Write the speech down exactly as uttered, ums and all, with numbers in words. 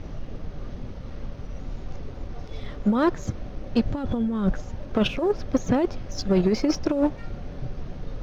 Макс и папа Макс пошел спасать свою сестру.